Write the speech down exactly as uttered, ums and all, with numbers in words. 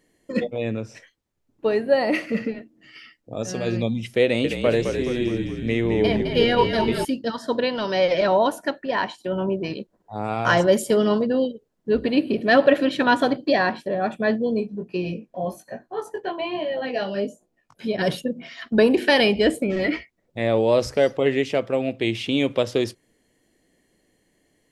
pelo menos. Pois é. Nossa, mas o nome diferente, parece É, meio. porque é, o- é, o, si- é o sobrenome, é, é Oscar Piastri o nome dele. Ah, Aí vai ser o nome do, do periquito. Mas eu prefiro chamar só de Piastra. Eu acho mais bonito do que Oscar. Oscar também é legal, mas Piastra. Bem diferente, assim, né? é, o Oscar pode deixar para um peixinho, passou